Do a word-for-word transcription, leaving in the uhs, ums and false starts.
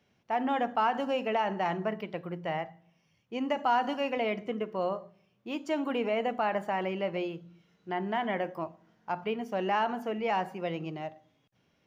தன்னோட பாதுகைகளை அந்த அன்பர்கிட்ட கொடுத்தார். இந்த பாதுகைகளை எடுத்துட்டு போ, ஈச்சங்குடி வேத பாடசாலையில் வெய், நன்னா நடக்கும் அப்படின்னு சொல்லாமல் சொல்லி ஆசி வழங்கினார்.